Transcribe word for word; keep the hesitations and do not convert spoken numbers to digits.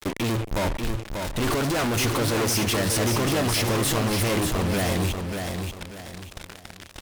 l'hip hop. Ricordiamoci cosa è l'esigenza, ricordiamoci quali sono i veri problemi.